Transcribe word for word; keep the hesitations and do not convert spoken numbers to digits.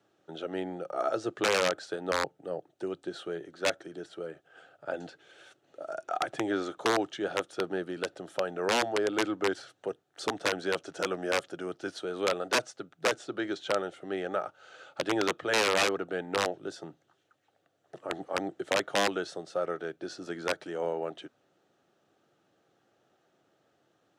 And I mean, as a player, I can say, no, no, do it this way, exactly this way. And I think as a coach, you have to maybe let them find their own way a little bit, but sometimes you have to tell them you have to do it this way as well. And that's the that's the biggest challenge for me. And I, I think as a player, I would have been, no, listen, I'm, I'm, if I call this on Saturday, this is exactly how I want you.